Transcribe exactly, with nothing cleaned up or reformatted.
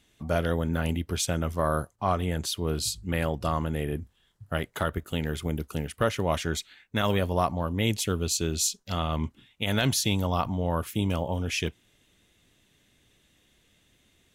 better when ninety percent of our audience was male dominated, right? Carpet cleaners, window cleaners, pressure washers. Now that we have a lot more maid services, um, and I'm seeing a lot more female ownership